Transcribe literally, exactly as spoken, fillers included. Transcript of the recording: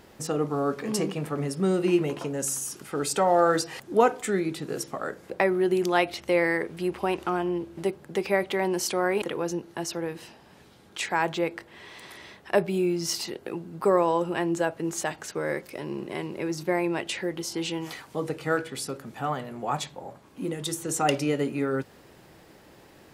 Soderbergh mm-hmm. taking from his movie, making this for Starz. What drew you to this part? I really liked their viewpoint on the, the character in the story, that it wasn't a sort of tragic, abused girl who ends up in sex work, and, and it was very much her decision. Well, the character's so compelling and watchable. You know, just this idea that you're